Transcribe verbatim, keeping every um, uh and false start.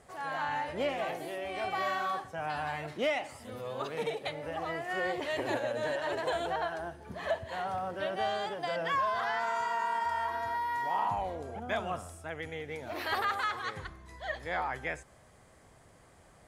time. Yeah, jingle bell time. Yeah. Sweet and Wow, that was serenading. Okay. Yeah, I guess.